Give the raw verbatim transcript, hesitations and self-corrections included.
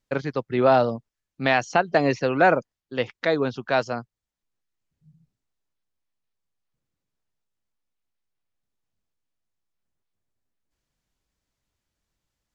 ejércitos privados, me asaltan el celular, les caigo en su casa.